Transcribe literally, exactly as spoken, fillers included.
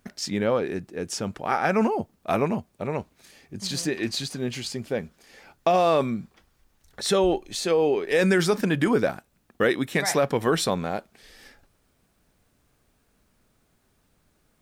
you know, at, at some point. I, I don't know. I don't know. I don't know. It's mm-hmm. just it's just an interesting thing. Um, so so and there's nothing to do with that, right? We can't right. slap a verse on that.